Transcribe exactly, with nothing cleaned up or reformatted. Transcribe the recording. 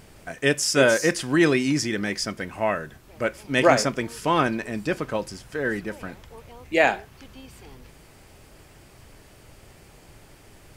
It's uh, it's, it's really easy to make something hard, but making right. something fun and difficult is very different. Yeah.